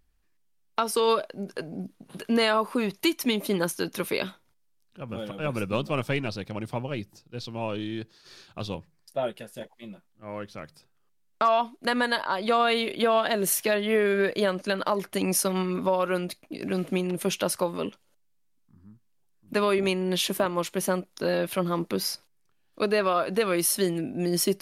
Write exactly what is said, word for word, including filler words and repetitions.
Alltså, när jag har skjutit min finaste trofé. Ja, men, ja, men det behöver inte vara den finaste, det kan vara din favorit. Det som har ju, alltså... Starkast jaktminne. Ja, exakt. Ja, nej men jag, jag älskar ju egentligen allting som var runt, runt min första skovel. Mm. Det var ju min tjugofemårspresent eh, från Hampus. Och det var, det var ju svinmysigt